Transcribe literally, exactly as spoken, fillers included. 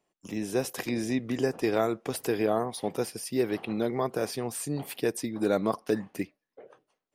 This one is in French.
Les astrésies bilatérales postérieures sont associées avec une augmentation significative de la mortalité.